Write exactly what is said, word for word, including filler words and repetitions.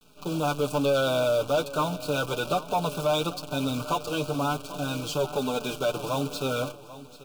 Konden hebben we van de buitenkant hebben de dakpannen verwijderd en een gat erin gemaakt. En zo konden we dus bij de brand uh,